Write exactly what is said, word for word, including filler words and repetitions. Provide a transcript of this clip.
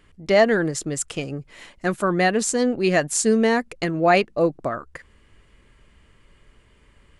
dead earnest, Miss King. And for medicine, we had sumac and white oak bark.